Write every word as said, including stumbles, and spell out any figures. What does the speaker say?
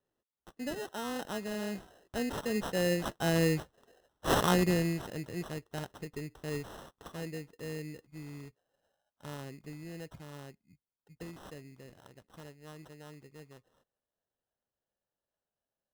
There are other instances of items and things like that taking place kind of in the, um, the Unicod basin there that kind of runs along the river.